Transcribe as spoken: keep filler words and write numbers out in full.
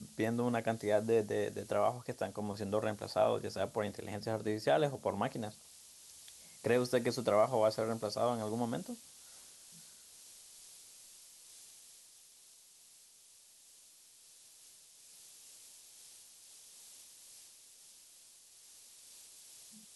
viendo una cantidad de, de, de trabajos que están como siendo reemplazados, ya sea por inteligencias artificiales o por máquinas. ¿Cree usted que su trabajo va a ser reemplazado en algún momento?